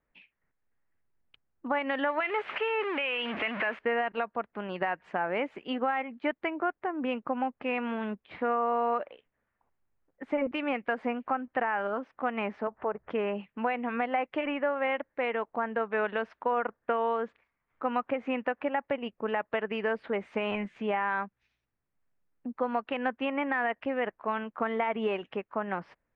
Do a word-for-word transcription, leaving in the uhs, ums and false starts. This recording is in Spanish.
Bueno, lo bueno es que le intentaste dar la oportunidad, ¿sabes? Igual yo tengo también como que mucho sentimientos encontrados con eso porque, bueno, me la he querido ver, pero cuando veo los cortos, como que siento que la película ha perdido su esencia, como que no tiene nada que ver con, con la Ariel que conozco.